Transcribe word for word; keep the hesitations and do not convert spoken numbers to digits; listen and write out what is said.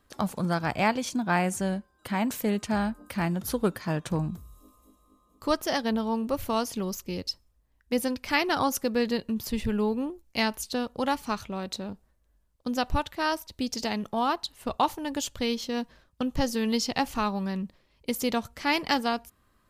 Auf unserer ehrlichen Reise kein Filter, keine Zurückhaltung. Kurze Erinnerung, bevor es losgeht. Wir sind keine ausgebildeten Psychologen, Ärzte oder Fachleute. Unser Podcast bietet einen Ort für offene Gespräche und persönliche Erfahrungen, ist jedoch kein Ersatz